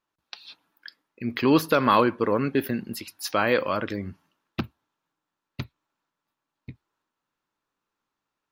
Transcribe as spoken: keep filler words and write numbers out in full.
Im Kloster Maulbronn befinden sich zwei Orgeln.